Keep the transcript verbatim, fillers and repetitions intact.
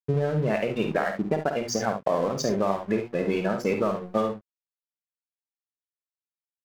Nhớ nhà em hiện tại thì chắc là em sẽ học ở Sài Gòn đi, tại vì nó sẽ gần hơn.